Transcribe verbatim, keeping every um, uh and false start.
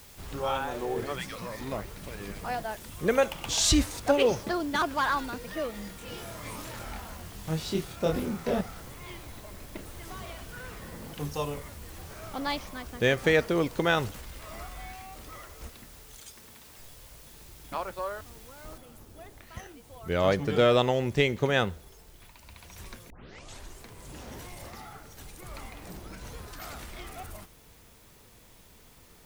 Ja, jag dör. Nej men, skifta då! Jag blir stunnad varannan sekund. Han skiftade inte. Tar du? Oh, nice, nice, nice. Det är en fet ult, kom igen. Ja, det tar. Vi har inte dödat någonting, kom igen.